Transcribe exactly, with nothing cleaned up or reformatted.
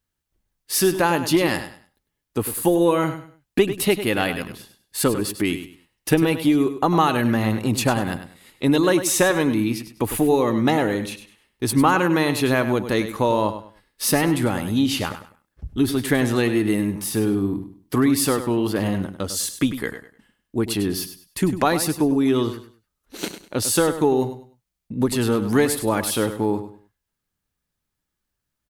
四大件, the four big-ticket items, so to speak, to make you a modern man in China. In the late seventies, before marriage, this modern man should have what they call 三转一响, loosely translated into three circles and a speaker, which is two bicycle wheels, a circle, which is a wristwatch circle,